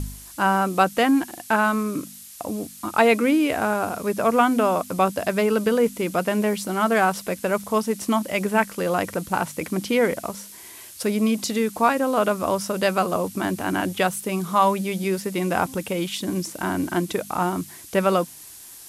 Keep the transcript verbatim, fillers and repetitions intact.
Uh, but then um, I agree uh, with Orlando about the availability, but then there's another aspect that, of course, it's not exactly like the plastic materials. So you need to do quite a lot of also development and adjusting how you use it in the applications and, and to um, develop